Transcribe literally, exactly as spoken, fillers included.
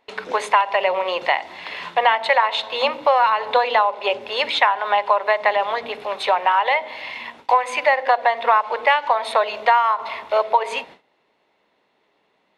cu Statele Unite. În același timp, al doilea obiectiv, și anume corvetele multifuncționale, consider că pentru a putea consolida poziția